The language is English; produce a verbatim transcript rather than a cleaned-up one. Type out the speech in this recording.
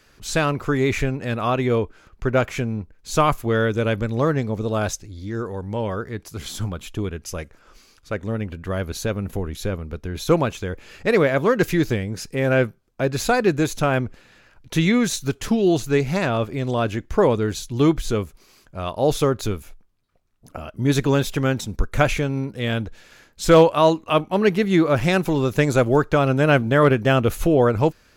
sound creation and audio production software that I've been learning over the last year or more. It's there's so much to it. It's like it's like learning to drive a seven forty-seven, but there's so much there. Anyway, I've learned a few things, and I've I decided this time to use the tools they have in Logic Pro. There's loops of uh, all sorts of uh, musical instruments and percussion, and so I'll I'm, I'm going to give you a handful of the things I've worked on, and then I've narrowed it down to four, and hope